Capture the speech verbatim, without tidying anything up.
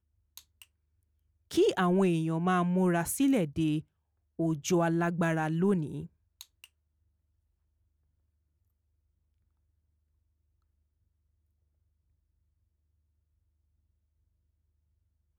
Kí àwọn èèyàn máa múra sílẹ̀ de òjò alágbára lónìí.